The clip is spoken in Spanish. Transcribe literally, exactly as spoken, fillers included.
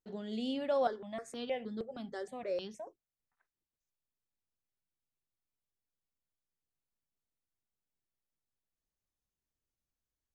algún libro o alguna serie, algún documental sobre eso?